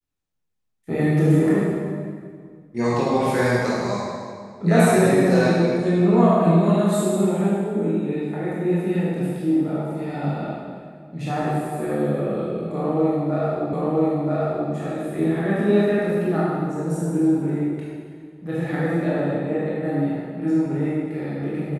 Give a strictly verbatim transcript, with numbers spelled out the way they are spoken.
فهمت الفكرة؟ يعتبر فهمتك اه. بس يعني لكن انت ال- النوع النوع نفسه اللي انا بحبه ال- الحاجات اللي هي فيها تفكير بقى، وفيها مش عارف آه، جرايم بقى وجرايم بقى ومش عارف ايه الحاجات اللي هي فيها تفكير عامة، زي مثلا بريزون بريك. ده في الحاجات ال- اللي هي الأجنبي، يعني بريزون بريك، بريكنج